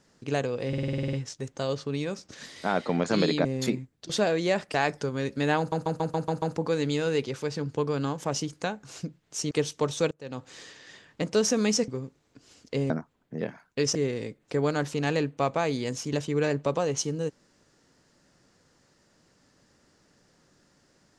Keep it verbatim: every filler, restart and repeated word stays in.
claro, es de Estados Unidos. Ah, como es Y americano. Sí. eh, tú sabías que, acto, me, me da un, un- un- un- un- un poco de miedo de que fuese un poco, ¿no? Fascista, sí que es por suerte, ¿no? Entonces me dices, eh, Bueno, ya. es que, que, bueno, al final el Papa y en sí la figura del Papa desciende